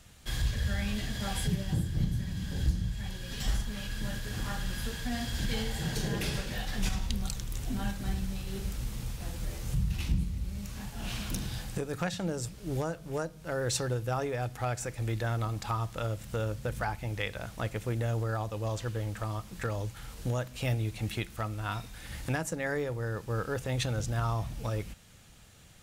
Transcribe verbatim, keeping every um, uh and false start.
occurring across the U S It's very important trying to maybe estimate what the carbon footprint is of that, what the amount of money made by the various. The, the question is, what what are sort of value add products that can be done on top of the, the fracking data? Like if we know where all the wells are being draw, drilled, what can you compute from that? And that's an area where, where Earth Ancient is now like